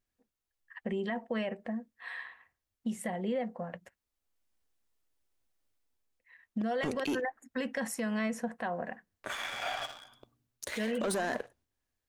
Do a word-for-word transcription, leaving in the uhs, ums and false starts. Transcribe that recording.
Abrí la puerta y salí del cuarto. No le encuentro Y, una explicación a eso hasta ahora. Yo dije, o sea,